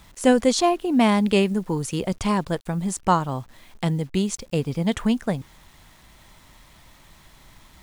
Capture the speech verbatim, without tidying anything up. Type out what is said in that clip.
So the Shaggy Man gave the Woozy a tablet from his bottle, and the beast ate it in a twinkling.